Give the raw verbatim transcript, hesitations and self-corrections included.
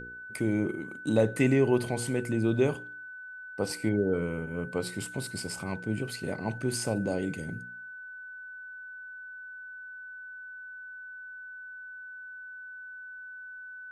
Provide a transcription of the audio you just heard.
que la télé retransmette les odeurs, parce que, euh, parce que je pense que ça serait un peu dur, parce qu'il est un peu sale, Daryl, quand même.